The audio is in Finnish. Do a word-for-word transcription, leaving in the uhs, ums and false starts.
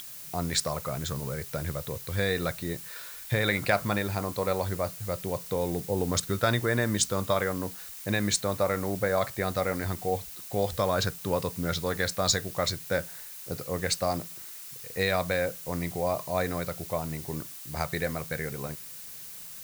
Annista alkaen, niin se on ollut erittäin hyvä tuotto heilläkin. Heilläkin Capmanillähän on todella hyvä, hyvä tuotto ollut. ollut. Mielestäni kyllä tämä niin kuin enemmistö on tarjonnut, enemmistö on tarjonnut, U B ja Aktia on tarjonnut ihan koht, kohtalaiset tuotot myös, että oikeastaan se, kuka sitten, että oikeastaan E A B on niin kuin ainoita, kuka on niin kuin vähän pidemmällä periodilla